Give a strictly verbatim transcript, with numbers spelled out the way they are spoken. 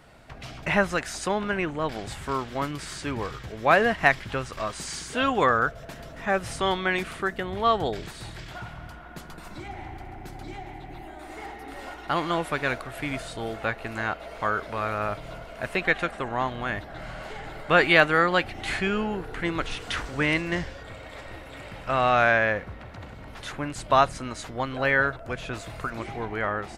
It has like so many levels for one sewer. Why the heck does a sewer have so many freaking levels? I don't know if I got a graffiti soul back in that part, but uh, I think I took the wrong way. But yeah, there are like two pretty much twin uh, twin spots in this one layer, which is pretty much where we are.